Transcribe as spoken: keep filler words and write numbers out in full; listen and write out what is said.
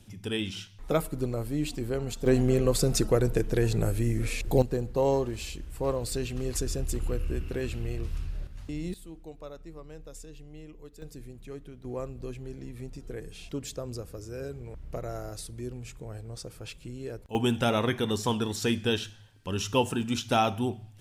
vinte e três. Tráfico de navios, tivemos três mil novecentos e quarenta e três navios. Contentores foram seis mil seiscentos e cinquenta e três mil. E isso comparativamente a seis mil oitocentos e vinte e oito do ano dois mil e vinte e três. Tudo estamos a fazer para subirmos com a nossa fasquia. Aumentar a arrecadação de receitas para os cofres do Estado